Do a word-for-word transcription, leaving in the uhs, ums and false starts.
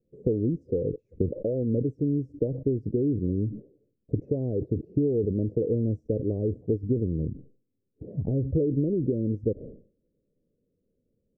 for research with all medicines doctors gave me to try to cure the mental illness that life was giving me. I have played many games that